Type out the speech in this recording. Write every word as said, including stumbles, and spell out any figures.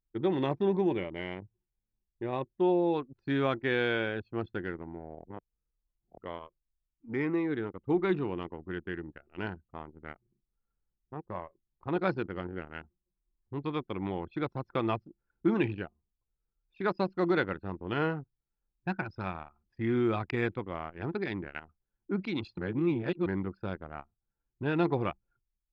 でも夏の雲だよね。やっと梅雨明けしましたけれども、なんか、例年よりなんかとおか以上はなんか遅れているみたいなね、感じで。なんか、金返せって感じだよね。本当だったらもうしがつはつか夏、海の日じゃん。しがつはつかぐらいからちゃんとね。だからさ、梅雨明けとかやめときゃいいんだよな。雨季にしてもめんどくさいから。ね、なんかほら、